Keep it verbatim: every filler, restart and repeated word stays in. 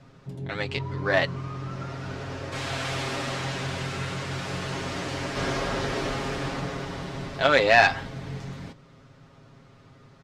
I'm gonna make it red. Oh yeah.